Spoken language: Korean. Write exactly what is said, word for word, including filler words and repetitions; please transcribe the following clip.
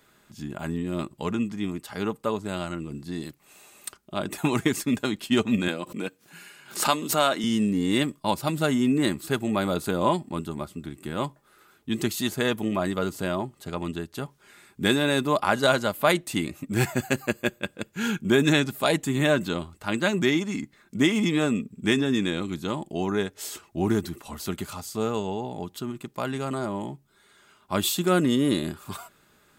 아니면 어른들이 자유롭다고 생각하는 건지 하여튼 모르겠습니다. 귀엽네요. 네. 삼사이이 님, 어, 삼사이이 님 새해 복 많이 받으세요. 먼저 말씀드릴게요. 윤택 씨 새해 복 많이 받으세요. 제가 먼저 했죠. 내년에도 아자아자 파이팅. 네. 내년에도 파이팅 해야죠. 당장 내일이 내일이면 내년이네요. 그죠? 올해 올해도 벌써 이렇게 갔어요. 어쩜 이렇게 빨리 가나요? 아, 시간이